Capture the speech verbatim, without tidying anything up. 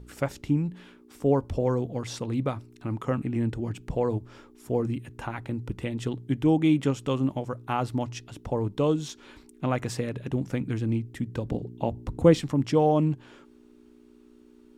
fifteen for Porro or Saliba, and I'm currently leaning towards Porro for the attacking potential. Udogie just doesn't offer as much as Porro does, and like I said, I don't think there's a need to double up. Question from John.